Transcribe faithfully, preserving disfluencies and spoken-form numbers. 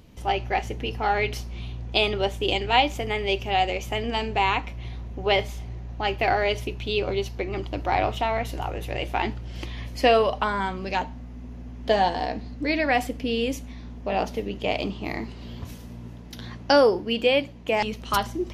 like recipe cards in with the invites, and then they could either send them back with like the R S V P or just bring them to the bridal shower. So that was really fun. So um, we got the Rita recipes. What else did we get in here? Oh, we did get these pots and